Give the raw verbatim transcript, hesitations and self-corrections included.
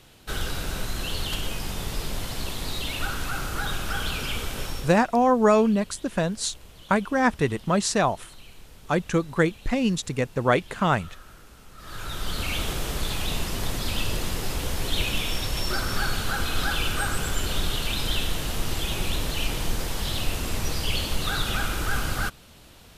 That R row next the fence, I grafted it myself. I took great pains to get the right kind.